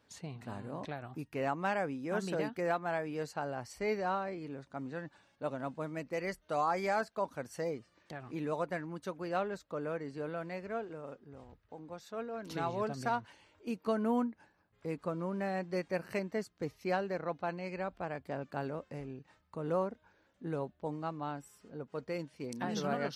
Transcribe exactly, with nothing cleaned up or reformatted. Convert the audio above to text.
Sí, claro, claro. Y queda maravilloso, ah, y queda maravillosa la seda y los camisones. Lo que no puedes meter es toallas con jerseys. Claro. Y luego tener mucho cuidado los colores. Yo lo negro lo, lo pongo solo en sí, una bolsa y con un eh, con un eh, detergente especial de ropa negra para que al calor, el color lo ponga más, lo potencie. ¿No? Ah, eso no lo